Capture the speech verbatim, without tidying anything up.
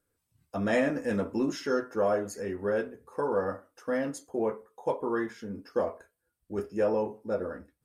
A man in a blue shirt drives a red Cura Transport Corporation truck with yellow lettering.